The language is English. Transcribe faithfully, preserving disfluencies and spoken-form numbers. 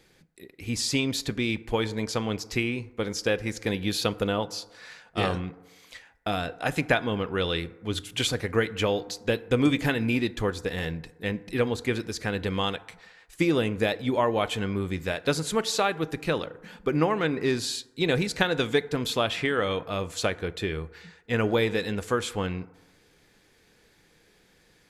he seems to be poisoning someone's tea, but instead he's going to use something else. Yeah. Um, uh, I think that moment really was just like a great jolt that the movie kind of needed towards the end. And it almost gives it this kind of demonic feeling that you are watching a movie that doesn't so much side with the killer. But Norman is, you know, he's kind of the victim slash hero of Psycho two in a way that in the first one,